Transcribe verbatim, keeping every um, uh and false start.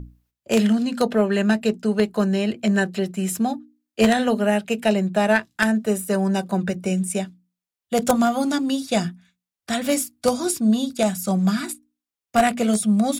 El único problema que tuve con él en atletismo era lograr que calentara antes de una competencia. Le tomaba una milla, tal vez dos millas o más, para que los músculos